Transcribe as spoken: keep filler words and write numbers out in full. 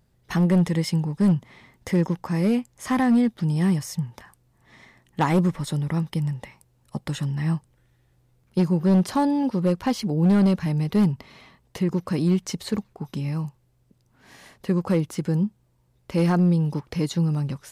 방금 들으신 곡은 들국화의 사랑일 뿐이야 였습니다. 라이브 버전으로 함께 했는데 어떠셨나요? 이 곡은 천구백팔십오 년에 발매된 들국화 일 집 수록곡이에요. 들국화 일 집은 대한민국 대중음악 역사